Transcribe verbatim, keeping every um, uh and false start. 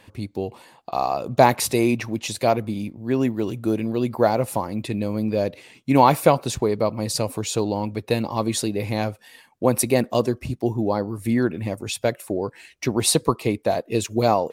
people uh, backstage, which has got to be really, really good and really gratifying to knowing that, you know, I felt this way about myself for so long, but then obviously to have, once again, other people who I revered and have respect for to reciprocate that as well